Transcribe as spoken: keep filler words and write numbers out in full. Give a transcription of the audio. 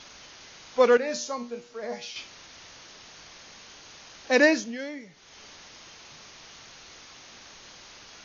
But it is something fresh. It is new.